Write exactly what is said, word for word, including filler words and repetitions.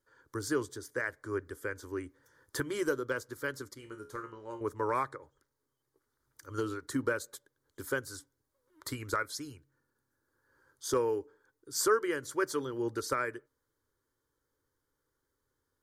Brazil's just that good defensively. To me, they're the best defensive team in the tournament along with Morocco. I mean, those are the two best defensive teams I've seen. So Serbia and Switzerland will decide